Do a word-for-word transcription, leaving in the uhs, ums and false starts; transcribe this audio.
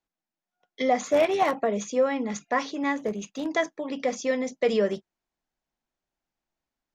La serie apareció en las páginas de distintas publicaciones periódicas.